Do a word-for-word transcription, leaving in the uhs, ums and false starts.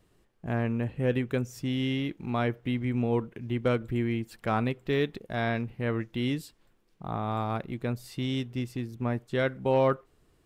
and here you can see my preview mode debug view is connected, and here it is. Uh, you can see this is my chatbot.